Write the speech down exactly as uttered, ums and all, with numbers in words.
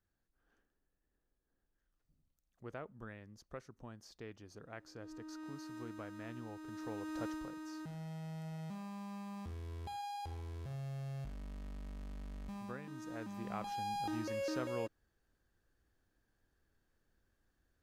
Without brains, pressure point stages are accessed exclusively by manual control of touch plates. Brains adds the option of using several